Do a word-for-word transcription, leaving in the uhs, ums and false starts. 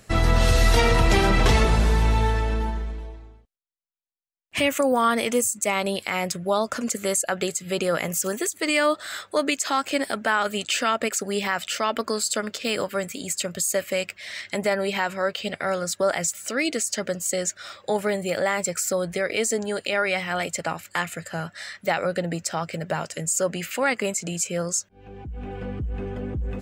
Hey everyone, it is Danny and welcome to this update video. And so in this video, we'll be talking about the tropics. We have Tropical Storm K over in the Eastern Pacific, and then we have Hurricane Earl as well as three disturbances over in the Atlantic. So there is a new area highlighted off Africa that we're going to be talking about. And so before I go into details,